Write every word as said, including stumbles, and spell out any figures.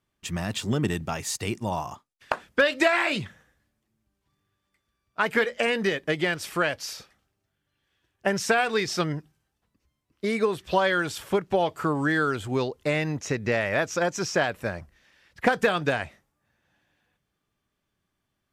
Match limited by state law. Big day! I could end it against Fritz. And sadly, some Eagles players' football careers will end today. That's that's a sad thing. It's cut down day.